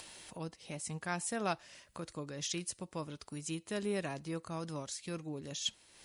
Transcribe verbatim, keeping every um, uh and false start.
od Hesenkasela, kod koga je Šic po povratku iz Italije radio kao dvorski orguljaš.